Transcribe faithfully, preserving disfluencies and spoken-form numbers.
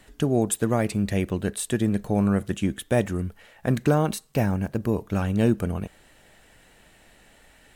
towards the writing table that stood in the corner of the Duke's bedroom, and glanced down at the book lying open on it.